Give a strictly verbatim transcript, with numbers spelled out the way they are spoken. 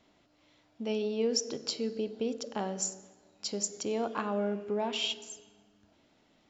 They used to beat us to steal our brushes.